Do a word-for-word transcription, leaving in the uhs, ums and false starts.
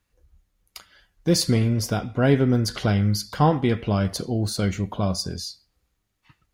This means that Braverman's claims can't be applied to all social classes.